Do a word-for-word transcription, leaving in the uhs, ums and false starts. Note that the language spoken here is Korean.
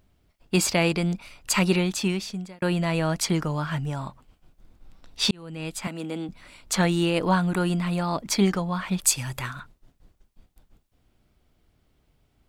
이스라엘은 자기를 지으신 자로 인하여 즐거워하며 시온의 자민은 저희의 왕으로 인하여 즐거워할지어다.